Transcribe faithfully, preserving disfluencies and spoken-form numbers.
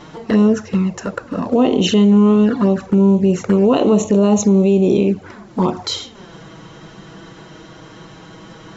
What else can we talk about? What genre of movies? No, what was the last movie that you watched?